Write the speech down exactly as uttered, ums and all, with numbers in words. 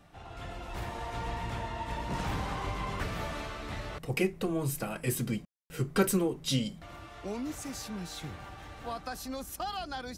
ポケットモンスター エスブイ 復活の G。 お見せしましょう、私のさらなる